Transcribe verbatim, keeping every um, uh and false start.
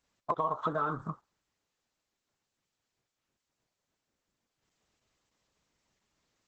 تعرف حاجة عنها؟